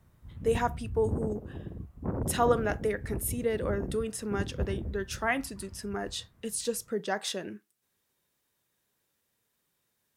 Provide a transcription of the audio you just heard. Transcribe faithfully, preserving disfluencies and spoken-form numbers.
They have people who tell them that they're conceited or doing too much, or they, they're trying to do too much. It's just projection.